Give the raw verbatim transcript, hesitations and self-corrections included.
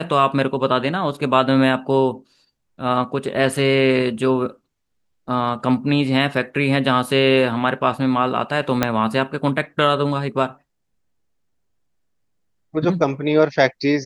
तो आप मेरे को बता देना, उसके बाद में मैं आपको अ, कुछ ऐसे जो कंपनीज हैं, फैक्ट्री हैं जहाँ से हमारे पास में माल आता है, तो मैं वहाँ से आपके कांटेक्ट करा दूंगा एक बार। वो जो हम्म। कंपनी और फैक्ट्रीज